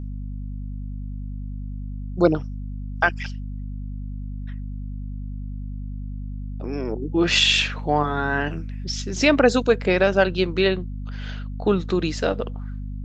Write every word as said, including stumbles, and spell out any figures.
Bueno, Ángel. Ush, Juan. Sie- Siempre supe que eras alguien bien culturizado.